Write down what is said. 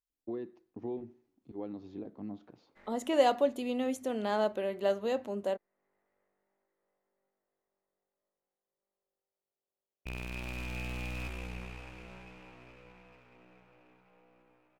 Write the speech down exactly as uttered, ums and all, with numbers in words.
Wet Room, igual no sé si la conozcas. Ah, es que de Apple T V no he visto nada, pero las voy a apuntar.